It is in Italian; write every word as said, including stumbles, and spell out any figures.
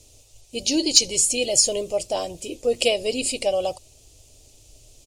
I giudici di stile sono importanti poiché verificano la